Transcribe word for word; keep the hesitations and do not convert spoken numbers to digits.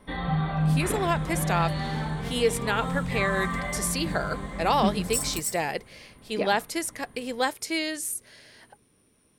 He's a lot pissed off. He is not prepared to see her at all. He thinks she's dead. He yeah. left his he left his